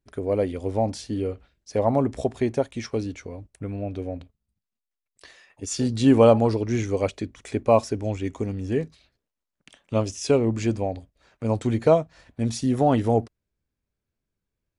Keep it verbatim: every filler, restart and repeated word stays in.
Que voilà, ils revendent si. euh, C'est vraiment le propriétaire qui choisit, tu vois, le moment de vendre. Et s'il dit, voilà, moi aujourd'hui je veux racheter toutes les parts, c'est bon, j'ai économisé, l'investisseur est obligé de vendre. Mais dans tous les cas, même s'il vend, il vend au